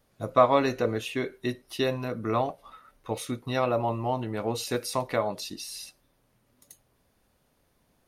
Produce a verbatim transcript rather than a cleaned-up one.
La parole est à Monsieur Étienne Blanc, pour soutenir l'amendement numéro sept cent quarante-six.